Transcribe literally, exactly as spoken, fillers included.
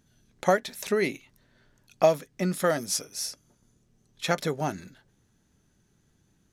Part three of Inferences. Chapter one.